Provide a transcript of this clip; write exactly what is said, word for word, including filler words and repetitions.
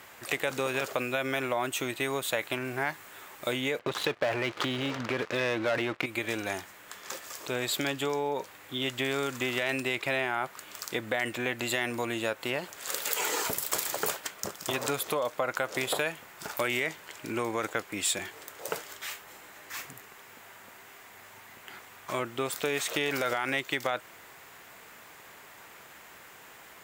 Ertiga दो हज़ार पंद्रह में लॉन्च हुई थी, वो सेकंड है और ये उससे पहले की ही गाड़ियों की ग्रिल है। तो इसमें जो ये जो डिज़ाइन देख रहे हैं आप, ये बेंटले डिज़ाइन बोली जाती है। ये दोस्तों अपर का पीस है और ये लोअर का पीस है। और दोस्तों इसके लगाने की बात